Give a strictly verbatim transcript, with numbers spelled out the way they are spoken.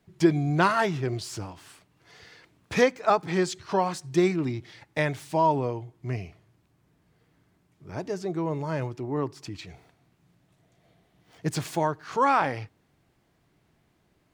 deny himself, pick up his cross daily, and follow me. That doesn't go in line with the world's teaching. It's a far cry